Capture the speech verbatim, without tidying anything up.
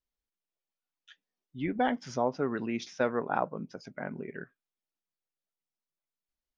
Eubanks has also released several albums as a bandleader.